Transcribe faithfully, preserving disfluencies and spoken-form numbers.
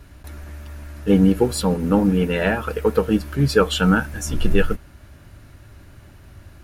Les niveaux sont non linéaires et autorisent plusieurs chemins ainsi que des rebondissements.